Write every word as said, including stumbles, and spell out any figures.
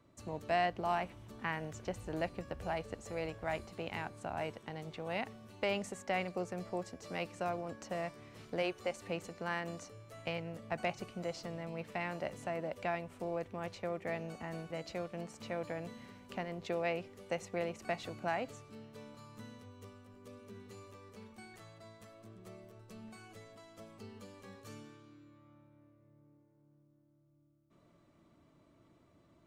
It's more bird life and just the look of the place. It's really great to be outside and enjoy it. Being sustainable is important to me because I want to leave this piece of land in a better condition than we found it, so that going forward my children and their children's children can enjoy this really special place.